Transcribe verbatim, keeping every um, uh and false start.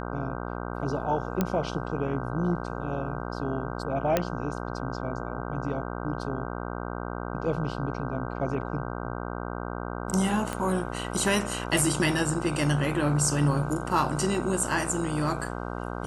also auch infrastrukturell gut äh, so zu erreichen ist, beziehungsweise auch wenn sie auch gut so mit öffentlichen Mitteln dann quasi erkunden kann. Ja, voll. Ich weiß, also ich meine, da sind wir generell, glaube ich, so in Europa und in den U S A, also New York,